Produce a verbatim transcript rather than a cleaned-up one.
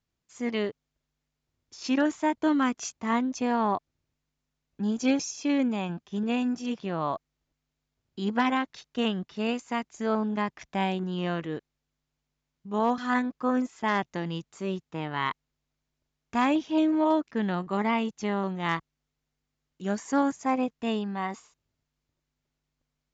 する。城里町誕生にじゅっしゅうねん記念事業。茨城県警察音楽隊による防犯コンサートについては、大変多くのご来場が予想されています。